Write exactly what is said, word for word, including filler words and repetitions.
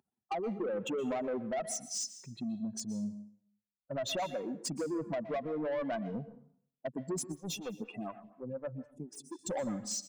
Olivia Giovanni absence, continued Maximilian, and I shall be, together with my brother-in-law Emmanuel, at the disposition of the Count whenever he thinks fit to honour us.